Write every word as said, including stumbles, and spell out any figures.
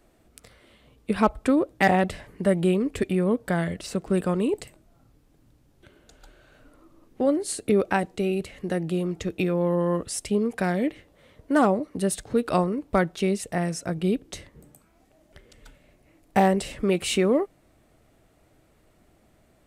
You have to add the game to your card. So click on it. Once you added the game to your Steam card, now just click on purchase as a gift and make sure